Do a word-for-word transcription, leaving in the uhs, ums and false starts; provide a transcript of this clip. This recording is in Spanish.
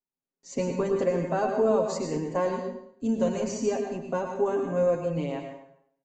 Se encuentra en Papúa Occidental, Indonesia y Papúa Nueva Guinea.